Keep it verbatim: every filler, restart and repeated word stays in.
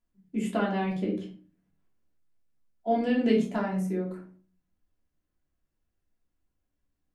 Üç tane erkek. Onların da iki tanesi yok.